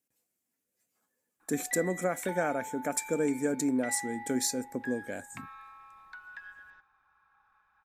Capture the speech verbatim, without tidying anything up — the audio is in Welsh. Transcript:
Dull demograffig arall o gategoreiddio dinas yw ei dwysedd poblogaidd.